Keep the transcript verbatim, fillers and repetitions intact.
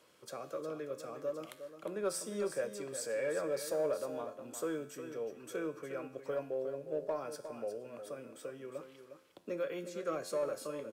查得啦，呢個查得啦。咁呢個 C U 其實照寫，因為佢 solid 啊嘛，唔需要轉做，唔需要佢有佢有冇 mobile 顏色佢冇啊嘛，所以唔需要啦。呢個 A G 都係 solid， 所以。